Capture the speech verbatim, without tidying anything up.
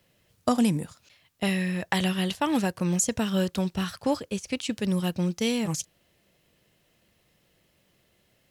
hors les murs. Euh, alors Alpha, on va commencer par euh, ton parcours. Est-ce que tu peux nous raconter...